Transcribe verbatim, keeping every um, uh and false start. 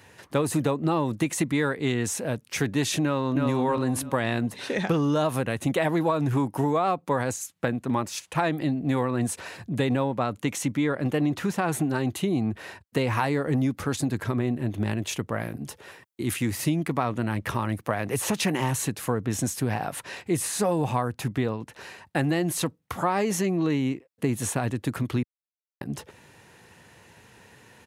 Those who don't know, Dixie Beer is a traditional no, New Orleans no, no. brand, yeah. beloved. I think everyone who grew up or has spent much time in New Orleans, they know about Dixie Beer. And then in two thousand nineteen, they hire a new person to come in and manage the brand. If you think about an iconic brand, it's such an asset for a business to have. It's so hard to build. And then surprisingly, they decided to complete the brand.